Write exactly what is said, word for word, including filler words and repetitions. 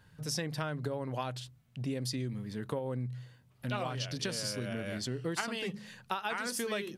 At the same time, go and watch the M C U movies or go and and oh, watch yeah, the Justice yeah, League yeah, movies yeah. or, or something. I, mean, I, I just honestly, feel like